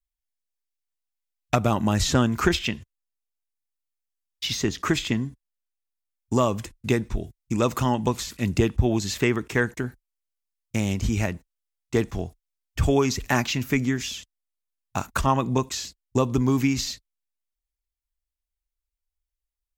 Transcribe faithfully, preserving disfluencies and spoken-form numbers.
about my son, Christian. She says, Christian loved Deadpool. He loved comic books, and Deadpool was his favorite character. And he had Deadpool toys, action figures, uh, comic books, loved the movies.